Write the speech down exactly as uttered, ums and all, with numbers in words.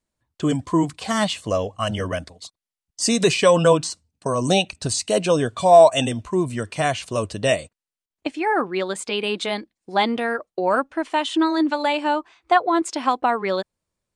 to improve cash flow on your rentals. See the show notes for a link to schedule your call and improve your cash flow today. If you're a real estate agent, lender, or professional in Vallejo that wants to help our real estate